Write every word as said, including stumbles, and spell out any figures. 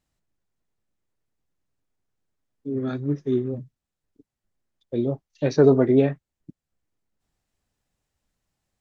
ये बात भी सही है। चलो, ऐसा तो बढ़िया है।